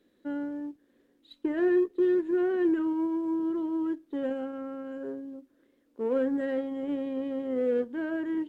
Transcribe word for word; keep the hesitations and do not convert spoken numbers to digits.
سكنت في نور التال كون عيني دار